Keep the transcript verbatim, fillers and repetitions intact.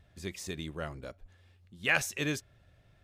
Music City Roundup. Yes, it is